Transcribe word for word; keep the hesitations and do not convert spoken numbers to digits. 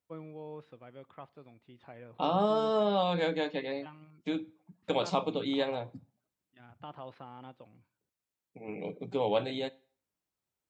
Open World Survival Craft 这种题材的。啊 ，OK OK OK OK， 就跟我差不多一样啊。呀，大逃杀那种。嗯，跟我玩的一样。